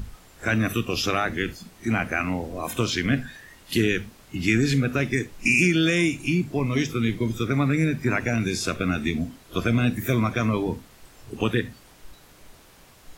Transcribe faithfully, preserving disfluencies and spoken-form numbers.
κάνει αυτό το σράκ, τι να κάνω, αυτός είμαι, και γυρίζει μετά και ή λέει ή υπονοεί στον Ιβκόβιτς. Το θέμα δεν είναι τι θα κάνετε εσείς απέναντί μου, το θέμα είναι τι θέλω να κάνω εγώ. Οπότε